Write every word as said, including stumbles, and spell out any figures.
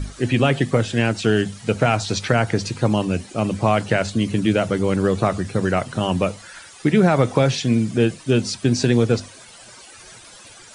if you'd like your question answered, the fastest track is to come on the on the podcast, and you can do that by going to real talk recovery dot com. But we do have a question that, that's been sitting with us